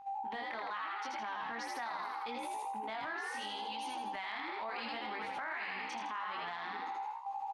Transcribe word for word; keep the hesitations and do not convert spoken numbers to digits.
The Galactica herself is never seen using them or even referring to having them.